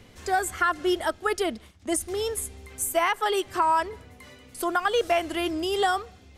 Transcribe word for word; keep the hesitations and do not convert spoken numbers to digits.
actors have been acquitted. This means Saif Ali Khan, Sonali Bendre, Neelam,